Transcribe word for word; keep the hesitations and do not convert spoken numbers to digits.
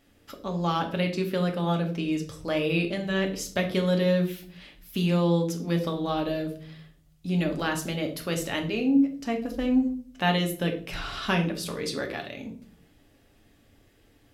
a lot, but I do feel like a lot of these play in that speculative field with a lot of, you know, last minute twist ending type of thing. That is the kind of stories you are getting.